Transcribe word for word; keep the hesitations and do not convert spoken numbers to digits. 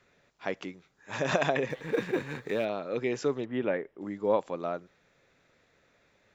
hiking. Yeah, okay, so maybe like we go out for lunch.